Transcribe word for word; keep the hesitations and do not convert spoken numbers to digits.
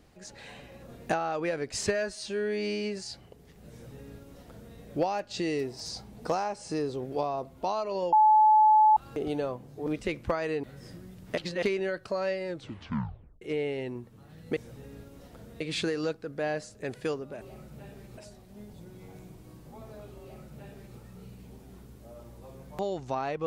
Uh, we have accessories, watches, glasses, uh, bottle of, you know, we take pride in educating our clients, in making sure they look the best and feel the best. The whole vibe of